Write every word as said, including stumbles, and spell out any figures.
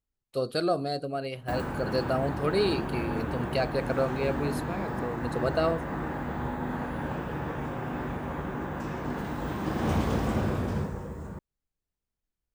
तो चलो मैं तुम्हारी हेल्प कर देता हूँ थोड़ी, कि तुम क्या क्या करोगे अभी इसमें, तो मुझे बताओ।